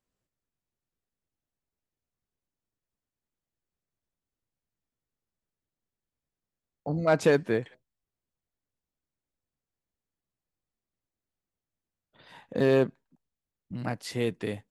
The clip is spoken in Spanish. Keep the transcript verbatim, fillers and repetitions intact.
Un machete. Eh, un machete.